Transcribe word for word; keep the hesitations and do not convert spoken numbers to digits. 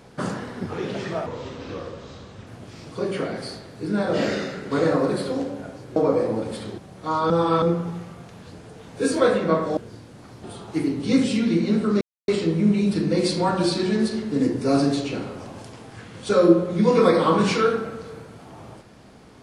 ClickTracks. Isn't that a web analytics tool? A web analytics tool. Um, this is what I think about all. If it gives you the information you need to make smart decisions, then it does its job. So you look at like Omniture.